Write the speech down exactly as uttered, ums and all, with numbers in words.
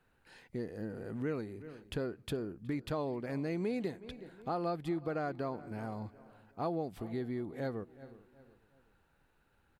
Uh, really, to, to be told, and they mean it. I loved you, but I don't now. I won't forgive you ever.